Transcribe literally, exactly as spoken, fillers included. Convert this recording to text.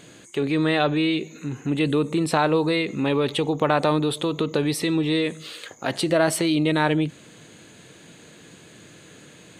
क्योंकि मैं अभी मुझे दो तीन साल हो गए मैं बच्चों को पढ़ाता हूं दोस्तों, तो तभी से मुझे अच्छी तरह से इंडियन आर्मी